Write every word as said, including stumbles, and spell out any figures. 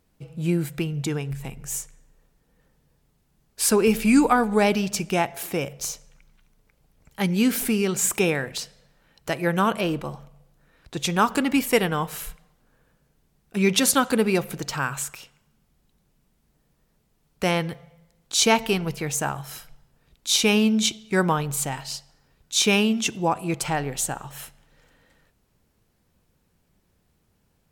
you've been doing things. So if you are ready to get fit and you feel scared that you're not able, that you're not going to be fit enough, and you're just not going to be up for the task, then check in with yourself. Change your mindset. Change what you tell yourself.